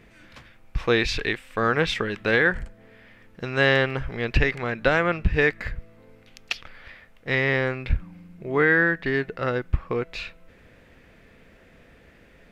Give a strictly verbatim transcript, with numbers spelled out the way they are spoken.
place a furnace right there. And then I'm going to take my diamond pick, and where did I put...